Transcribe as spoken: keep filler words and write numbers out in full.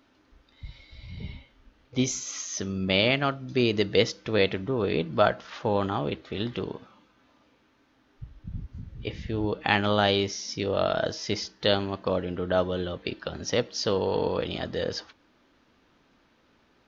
This may not be the best way to do it, but for now it will do. If you analyze your system according to double O P concept, so any other